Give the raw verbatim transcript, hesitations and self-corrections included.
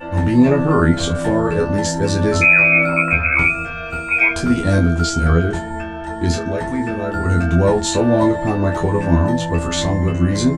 I'm being in a hurry, so far at least as it is to the end of this narrative. Is it likely that I would have dwelled so long upon my coat of arms, but for some good reason?